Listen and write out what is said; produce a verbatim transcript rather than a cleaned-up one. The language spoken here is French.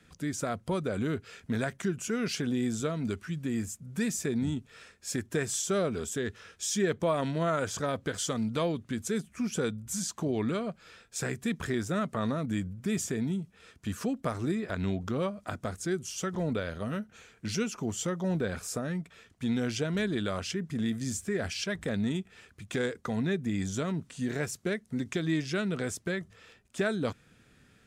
Écoutez, ça n'a pas d'allure. Mais la culture chez les hommes, depuis des décennies, c'était ça, là. C'est, si elle n'est pas à moi, elle sera à personne d'autre. Puis, tu sais, tout ce discours-là, ça a été présent pendant des décennies. Puis, il faut parler à nos gars à partir du secondaire un jusqu'au secondaire cinq, puis ne jamais les lâcher, puis les visiter à chaque année, puis que, qu'on ait des hommes qui respectent, que les jeunes respectent, qui a leur